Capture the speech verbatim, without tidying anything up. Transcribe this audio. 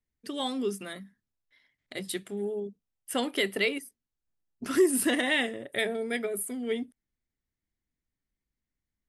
muito longos, né? É tipo, são o quê? Três? Pois é, é um negócio muito.